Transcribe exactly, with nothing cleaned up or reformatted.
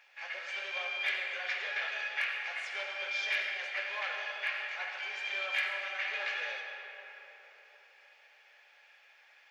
От взрыва в мире враждебном, от свернутых шеи вместо горы, от выстрелов полной надежды.